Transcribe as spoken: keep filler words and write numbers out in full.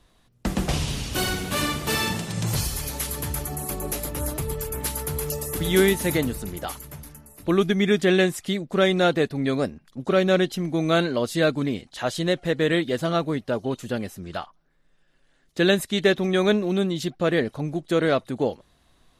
비오의 세계뉴스입니다. 볼로디미르 젤렌스키 우크라이나 대통령은 우크라이나를 침공한 러시아군이 자신의 패배를 예상하고 있다고 주장했습니다. 젤렌스키 대통령은 오는 이십팔일 건국절을 앞두고